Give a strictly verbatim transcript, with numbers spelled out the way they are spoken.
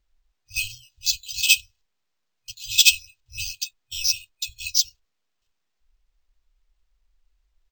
was a question. A question not easy to answer.